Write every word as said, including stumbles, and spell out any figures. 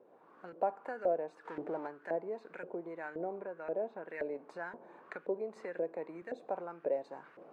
El pacte d'hores complementàries recollirà el nombre d'hores a realitzar que puguin ser requerides per l'empresa.